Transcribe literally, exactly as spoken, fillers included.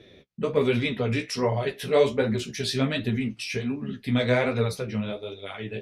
Dopo aver vinto a Detroit, Rosberg successivamente vince l'ultima gara della stagione ad Adelaide.